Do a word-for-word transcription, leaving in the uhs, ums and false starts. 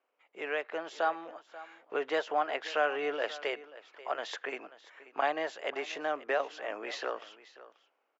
You reckon some will just want extra real estate on a screen, minus additional bells and whistles.